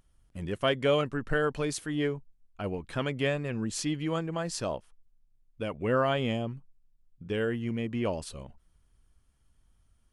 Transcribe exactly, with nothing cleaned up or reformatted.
And if I go and prepare a place for you, I will come again and receive you unto myself, that where I am, there you may be also.